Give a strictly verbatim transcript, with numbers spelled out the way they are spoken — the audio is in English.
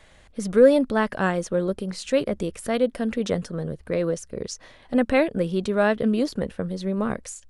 His brilliant black eyes were looking straight at the excited country gentleman with grey whiskers, and apparently he derived amusement from his remarks.